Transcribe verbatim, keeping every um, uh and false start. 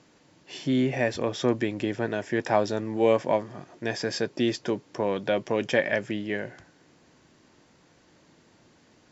he has also been given A few thousand worth of necessities to pro the project every year